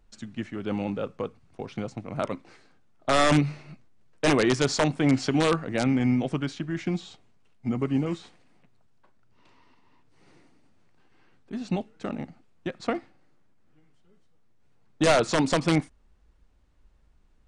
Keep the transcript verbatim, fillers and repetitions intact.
to give you a demo on that, but fortunately that's not going to happen. Um, anyway, is there something similar, again, in auto distributions? Nobody knows? This is not turning... Yeah, sorry? Yeah, some something...